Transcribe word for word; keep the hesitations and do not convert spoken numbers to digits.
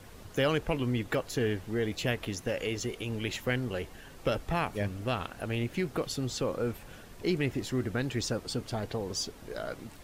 The only problem you've got to really check is that is it English friendly. But apart yeah. from that, I mean, if you've got some sort of, even if it's rudimentary sub subtitles, um,